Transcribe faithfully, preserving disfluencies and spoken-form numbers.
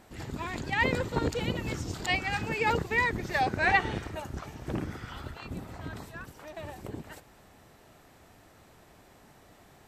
Maar jij hebt grote hindernissen springen, dan moet je ook werken zelf, hè? Ja.